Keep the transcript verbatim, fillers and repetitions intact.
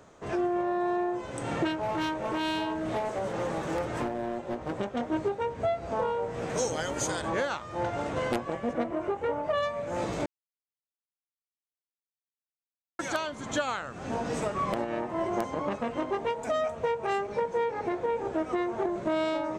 Oh, I overshot it. Yeah. Four times the charm.